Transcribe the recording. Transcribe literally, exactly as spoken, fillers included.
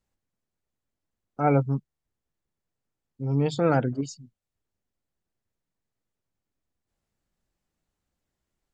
Ah, los, los míos son larguísimos.